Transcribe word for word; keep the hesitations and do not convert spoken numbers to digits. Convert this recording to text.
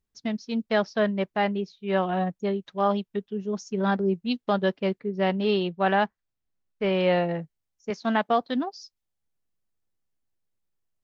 même si une personne n'est pas née sur un territoire, il peut toujours s'y rendre et vivre pendant quelques années. Et voilà, c'est euh, c'est son appartenance.